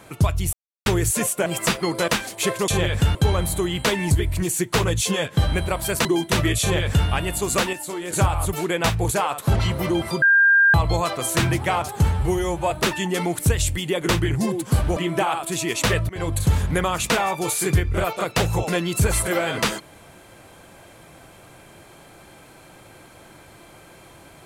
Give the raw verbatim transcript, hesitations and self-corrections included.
Platí to je systém, chcípnout ne, všechno mě. Kolem stojí peníz, zvykni si konečně. Netrap se, budou tu věčně. A něco za něco je řád, co bude na pořád. Chudí budou chudí, bohatý syndikát. Bojovat proti němu chceš být jak Robin Hood. Boh jim dát, přežiješ pět minut. Nemáš právo si vybrat, tak pochop, není cesty ven.